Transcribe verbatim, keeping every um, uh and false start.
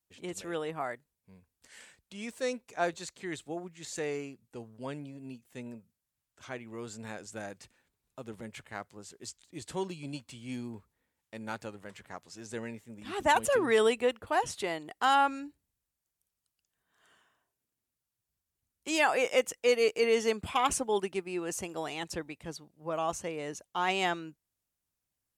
It's really hard. Hmm. Do you think, I was just curious, what would you say the one unique thing Heidi Rosen has that other venture capitalists is, is totally unique to you and not to other venture capitalists? Is there anything that you God, that's a to? really good question. Um, you know, it, it's it it is impossible to give you a single answer, because what I'll say is I am